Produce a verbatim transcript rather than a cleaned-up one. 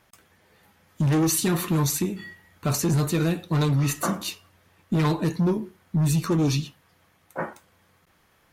Il est aussi influencé par ses intérêts en linguistique et en ethnomusicologie.